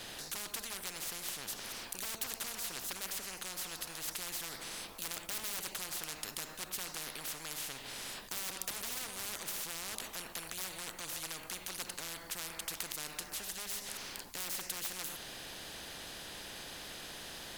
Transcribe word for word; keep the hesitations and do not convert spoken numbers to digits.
Go to the organizations. Go to the consulates, the Mexican consulate in this case, or you know any other consulate that puts out their information. Um, and be aware of fraud, and, and be aware of you know people that are trying to take advantage of this uh, situation of